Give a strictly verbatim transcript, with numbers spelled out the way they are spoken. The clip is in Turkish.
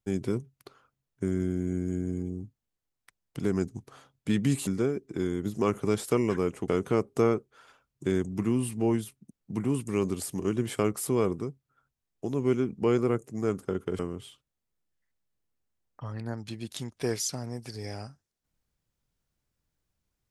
Neydi? Ee, Bilemedim. B B Kill'de e, bizim arkadaşlarla da çok şarkı, hatta e, Blues Boys, Blues Brothers mı, öyle bir şarkısı vardı. Ona böyle bayılarak dinlerdik arkadaşlar. Aynen, B B. King de efsanedir ya.